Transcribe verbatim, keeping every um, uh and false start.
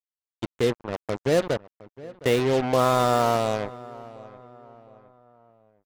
que teve na fazenda, tem uma